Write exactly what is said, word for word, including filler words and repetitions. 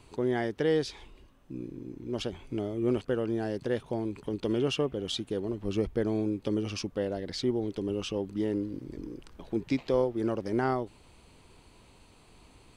con línea de tres, no sé, no, yo no espero línea de tres con, con Tomelloso, pero sí que bueno, pues yo espero un Tomelloso súper agresivo, un Tomelloso bien juntito, bien ordenado.